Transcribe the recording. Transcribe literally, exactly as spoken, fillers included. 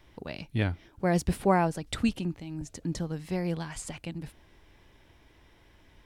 away. Yeah. Whereas before I was like tweaking things t- until the very last second. Before